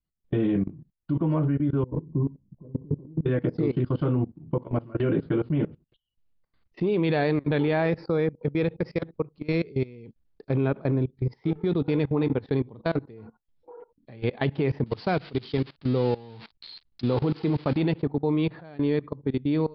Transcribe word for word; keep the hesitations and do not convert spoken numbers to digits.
Eh, ¿Tú cómo has vivido, tú, ya que tus Sí, hijos son un poco más mayores que los míos? sí, mira, en realidad eso es, es bien especial porque eh, en la- en el principio tú tienes una inversión importante. Eh, hay que desembolsar, por ejemplo, los últimos patines que ocupó mi hija a nivel competitivo